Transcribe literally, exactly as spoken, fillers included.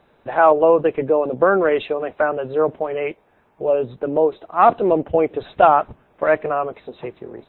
how low they could go in the burn ratio, and they found that zero point eight was the most optimum point to stop for economics and safety reasons.